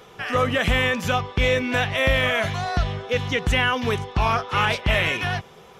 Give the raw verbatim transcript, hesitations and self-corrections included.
Throw your hands up in the air if you're down with R I A.